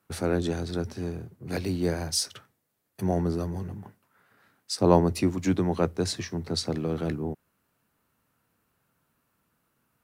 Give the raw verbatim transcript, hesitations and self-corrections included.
فرج حضرت ولی عصر امام زمانمون، سلامتی وجود مقدسشون، تسلی قلبمون.